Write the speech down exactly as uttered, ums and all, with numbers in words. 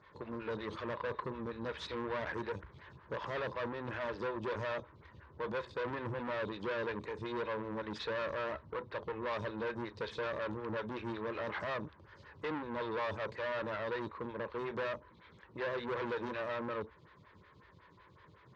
ربكم الذي خلقكم من نفس واحدة وخلق منها زوجها وبث منهما رجالا كثيرا ونساء واتقوا الله الذي تساءلون به والأرحام إن الله كان عليكم رقيبا يا أيها الذين آمنوا